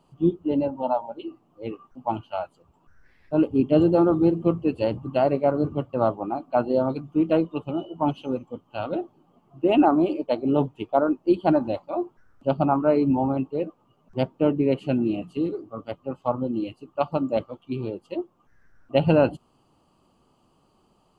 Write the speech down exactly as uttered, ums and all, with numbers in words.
দুই প্লেনের বরাবরই এর উপাংশ আছে। তাহলে এটা যদি আমরা বের করতে চাই তো ডাইরেক্ট আর বের করতে পারবো না, কাজে আমাকে দুইটাই প্রথমে উপাংশ বের করতে হবে, দেন আমি এটাকে লব্ধি। কারণ এইখানে দেখো যখন আমরা এই মোমেন্টের ভেক্টর ডিরেকশন নিয়েছি বা ভেক্টর ফর্মে নিয়েছি তখন দেখো কি হয়েছে, দেখা যাচ্ছে